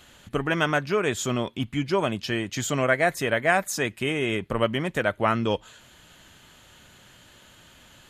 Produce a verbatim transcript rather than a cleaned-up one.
Il problema maggiore sono i più giovani, cioè, ci sono ragazzi e ragazze che probabilmente da quando